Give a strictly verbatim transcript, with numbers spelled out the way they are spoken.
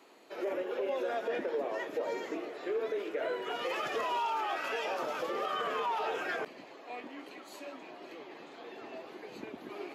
Running in the second last place, the Two Amigos. Oh, you can send it.